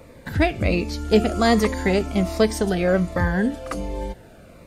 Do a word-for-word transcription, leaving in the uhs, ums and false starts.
Crit rate. If it lands a crit, inflicts a layer of burn.